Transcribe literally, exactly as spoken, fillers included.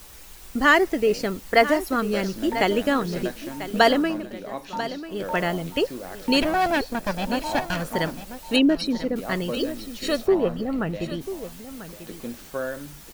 భారతదేశం ప్రజాస్వామ్యానికి తల్లిగా ఉన్నది. బలమైన బలం ఏర్పడాలంటే నిర్మాణాత్మక విమర్శ అవసరం. విమర్శించడం అనేది శుద్ధ యజ్ఞం వంటిది.